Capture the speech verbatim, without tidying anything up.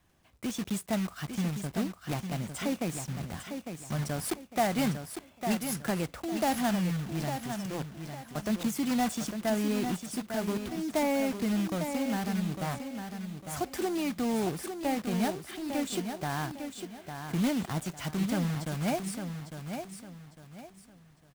뜻이 비슷한 것 같으면서도 약간의 차이가 있습니다. 먼저 숙달은 익숙하게 통달함이라는 뜻으로 어떤 기술이나 지식 따위에 익숙하고 통달되는 것을 말합니다. 서투른 일도 숙달되면 한결 쉽다. 그는 아직 자동차 운전에